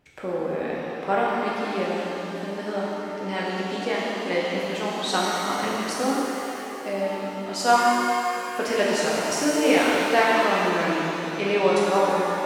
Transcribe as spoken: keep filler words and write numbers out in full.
på øh, Potter Wiki, eller hvad hedder den her Wikipedia med information samlet fra alle steder. Øh, og så fortæller det så tidligere, der kom øh, elever til Hogwarts